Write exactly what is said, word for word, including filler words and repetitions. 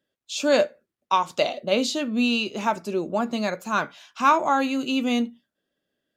trip off that. They should be have to do one thing at a time. How are you even